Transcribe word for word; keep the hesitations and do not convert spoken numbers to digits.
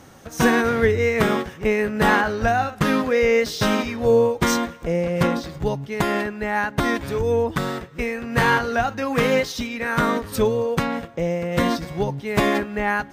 so real, and I love the way she walks as she's walking out the door, and I love the way she don't talk as she's walking out